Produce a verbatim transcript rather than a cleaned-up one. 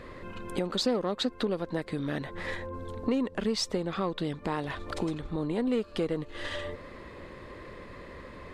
jonka seuraukset tulevat näkymään niin risteinä hautojen päällä kuin monien liikkeiden